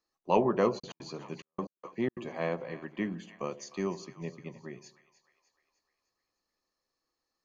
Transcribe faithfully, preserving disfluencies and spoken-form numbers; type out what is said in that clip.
Lower dosages of the drug appear to have a reduced but still significant risk.